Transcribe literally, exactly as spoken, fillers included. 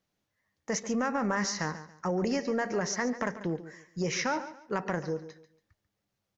T'estimava massa, hauria donat la sang per tu, i això l'ha perdut.